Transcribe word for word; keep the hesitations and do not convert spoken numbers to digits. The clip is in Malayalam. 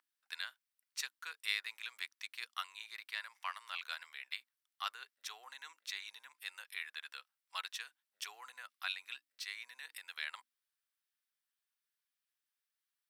ഇതിന് ചെക്ക് ഏതെങ്കിലും വ്യക്തിക്ക് അംഗീകരിക്കാനും പണം നൽകാനും വേണ്ടി അത് ജോണിനും ജെയിനിനും എന്ന് എഴുതരുത്, മറിച്ച് ജോണിന് അല്ലെങ്കിൽ ജെയിനിന് എന്ന് വേണം.